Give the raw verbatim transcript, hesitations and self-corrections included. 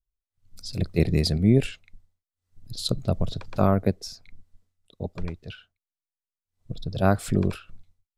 Selecteer deze muur. Dat wordt de target, de operator wordt de draagvloer.